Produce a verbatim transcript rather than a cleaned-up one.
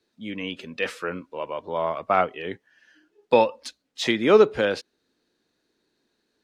unique and different, blah, blah, blah, about you. But to the other person,